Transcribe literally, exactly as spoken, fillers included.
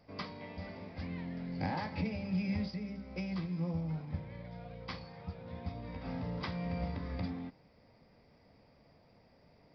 I can't use it anymore.